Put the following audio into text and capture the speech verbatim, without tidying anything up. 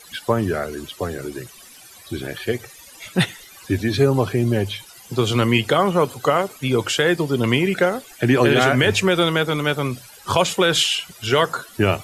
Die Spanjaarden, die Spanjaarden denken, ze zijn gek. Dit is helemaal geen match. Het was een Amerikaanse advocaat die ook zetelt in Amerika. En die al er is een match met een, met een, met een gasfleszak. Ja.